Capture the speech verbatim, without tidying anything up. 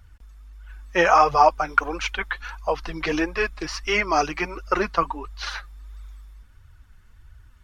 Er erwarb ein Grundstück auf dem Gelände des ehemaligen Ritterguts.